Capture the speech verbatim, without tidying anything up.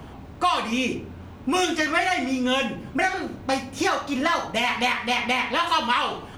ก็ดีมึงจะไม่ได้มีเงินไม่ต้องไปเที่ยวกินเหล้าแดกแดกแดกแดกแล้วก็เมา